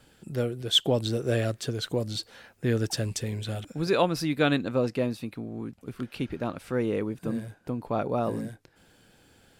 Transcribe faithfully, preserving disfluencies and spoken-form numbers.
the the squads that they had to the squads the other ten teams had. Was it obviously you're going into those games thinking, well, if we keep it down to three here, we've done yeah. done quite well? Yeah. And